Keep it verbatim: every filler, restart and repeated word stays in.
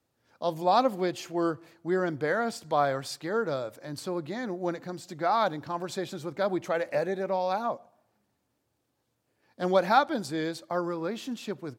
a lot of which we're, we're embarrassed by or scared of. And so again, when it comes to God and conversations with God, we try to edit it all out. And what happens is our relationship with